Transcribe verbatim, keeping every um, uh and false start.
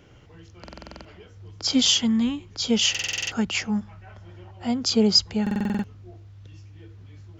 тишины тише хочу антиреспект